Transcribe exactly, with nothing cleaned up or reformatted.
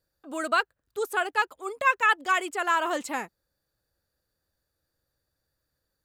बुड़बक। तू सड़कक उनटा कात गाड़ी चला रहल छेँ।